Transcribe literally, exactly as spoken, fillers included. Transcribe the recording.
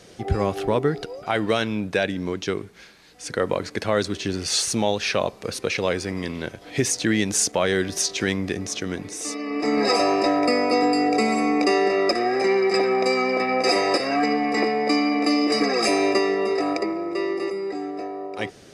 Peter Robert. I run Daddy Mojo Cigar Box Guitars, which is a small shop uh, specializing in uh, history-inspired stringed instruments. I